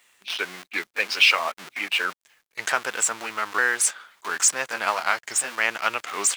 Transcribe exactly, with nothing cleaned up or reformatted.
and give things a shot in the future. Incumbent Assembly members Greg Smith and Ella Atkinson ran unopposed